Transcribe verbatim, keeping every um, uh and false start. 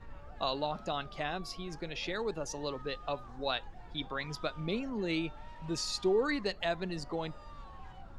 uh, Locked On Cavs. He's going to share with us a little bit of what he brings, but mainly the story that Evan is going